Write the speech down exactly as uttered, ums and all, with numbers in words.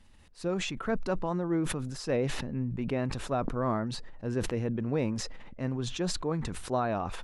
So she crept up on the roof of the safe and began to flap her arms, as if they had been wings, and was just going to fly off.